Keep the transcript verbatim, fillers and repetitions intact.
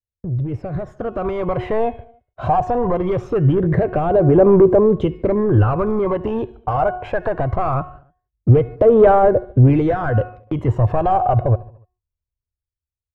द्विसहस्रतमे वर्षे हासन् वर्यस्य दीर्घकालविलम्बितं चित्रं लावण्यवती आरक्षककथा वेट्टैयाड् विळयाड् इति सफला अभवत्।